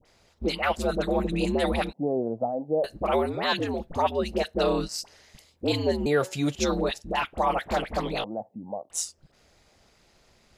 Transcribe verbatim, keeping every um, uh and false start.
They announced that they're going to be in there. We haven't seen any designs yet, but I would imagine we'll probably get those in the near future with that product kind of coming out in the next few months.